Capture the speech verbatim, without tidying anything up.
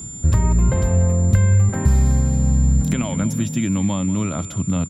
Genau, ganz wichtige Nummer null acht hundert